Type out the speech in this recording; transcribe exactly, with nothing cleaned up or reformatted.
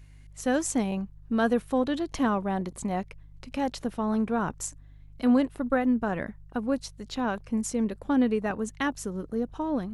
So saying, Mother folded a towel round its neck to catch the falling drops, and went for bread and butter, of which the child consumed a quantity that was absolutely appalling.